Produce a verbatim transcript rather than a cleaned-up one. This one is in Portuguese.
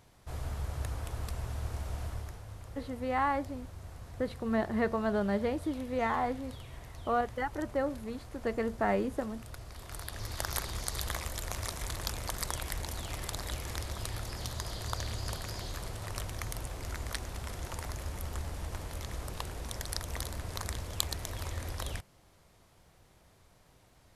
De viagem, vocês recomendando agências de viagens ou até para ter o visto daquele país é muito.